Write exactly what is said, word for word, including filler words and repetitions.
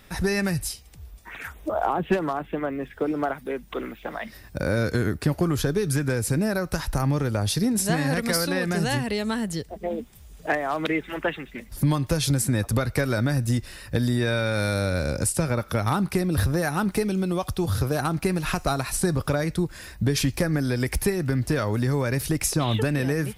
مرحبا يا مهدي. عسلامة عسلامة الناس كل، مرحبا بكل المستمعين. أه كي نقولوا شباب زاد سنة وتحت عمر العشرين سنة هكا ولا يا مهدي؟ ظاهر يا مهدي. اي عمري ثمانية عشر سنة. ثمانية عشر سنة تبارك الله. مهدي اللي استغرق عام كامل، خذا عام كامل من وقته، خذا عام كامل حتى على حساب قرايته باش يكمل الكتاب نتاعو اللي هو ريفليكسيون دان إليف